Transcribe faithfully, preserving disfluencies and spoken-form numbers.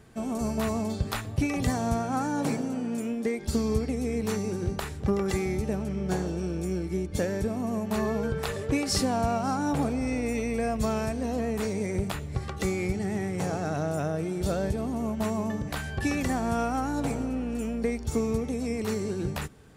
കിനാവിൻ്റെ കുടിലിൽ ഒരിടം നൽകി തരുമോ ഇശാമുല്ല മലരെ ഇണയായി വരുമോ കിനാവിൻ്റെ കുടിലിൽ